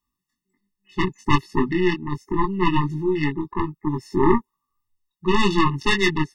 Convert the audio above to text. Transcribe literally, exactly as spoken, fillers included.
Przedstaw sobie jednostronny rozwój jego korpusu, grożące niebezpieczeństwem